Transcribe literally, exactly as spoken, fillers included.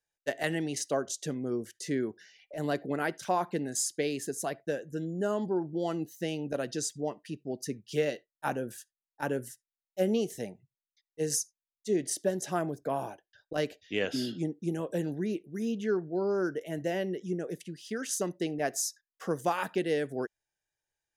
the enemy starts to move too. And like when I talk in this space, it's like the the number one thing that I just want people to get out of out of anything is, dude, spend time with God. Like, yes. you, you know, and read read your word. And then, you know, if you hear something that's provocative or